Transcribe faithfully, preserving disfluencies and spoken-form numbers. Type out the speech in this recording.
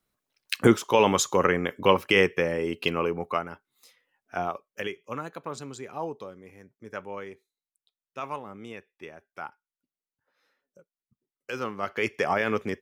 yksi kolmoskorin Golf G T I:kin oli mukana. Ää, eli on aika paljon semmoisia autoja, mihin, mitä voi tavallaan miettiä, että, että on vaikka itse ajanut niitä